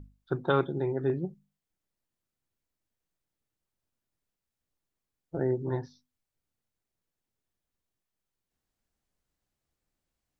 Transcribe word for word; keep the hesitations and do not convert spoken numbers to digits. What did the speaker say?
خدتها بالإنجليزي. طيب ماشي.